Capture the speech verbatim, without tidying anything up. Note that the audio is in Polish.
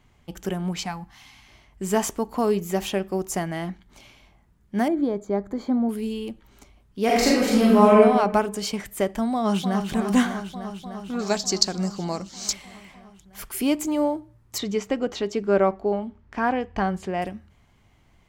które musiał zaspokoić za wszelką cenę. No i wiecie, jak to się mówi, jak czegoś nie wolno, a bardzo się chce, to można, można prawda? Można, można, Wybaczcie czarny humor. W kwietniu tysiąc dziewięćset trzydziestego trzeciego roku Karl Tanzler